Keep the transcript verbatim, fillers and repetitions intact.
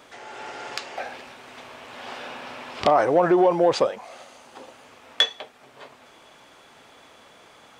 All right, I want to do one more thing.